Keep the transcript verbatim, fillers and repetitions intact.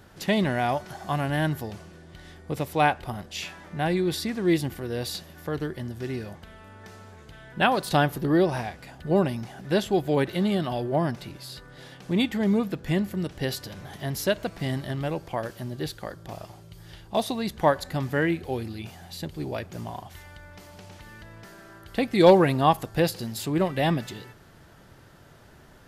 Container out on an anvil with a flat punch. Now you will see the reason for this further in the video. Now it's time for the real hack. Warning, this will void any and all warranties. We need to remove the pin from the piston and set the pin and metal part in the discard pile. Also, these parts come very oily. Simply wipe them off. Take the O-ring off the piston so we don't damage it.